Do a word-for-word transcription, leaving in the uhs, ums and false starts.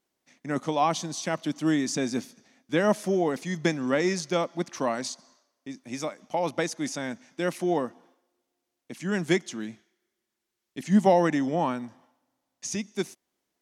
You know, Colossians chapter three, it says, if therefore, if you've been raised up with Christ, he's, he's like, Paul's basically saying, therefore, if you're in victory, if you've already won, seek the